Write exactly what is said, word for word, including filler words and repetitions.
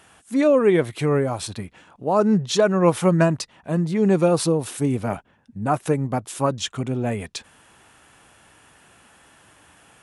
Fury of curiosity, one general ferment and universal fever. Nothing but fudge could allay it.